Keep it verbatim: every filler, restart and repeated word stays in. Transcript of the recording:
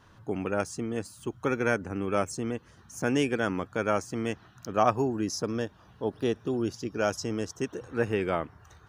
कुंभ राशि में, शुक्र ग्रह धनु राशि में, शनि ग्रह मकर राशि में, राहु वृषभ में और केतु वृश्चिक राशि में स्थित रहेगा।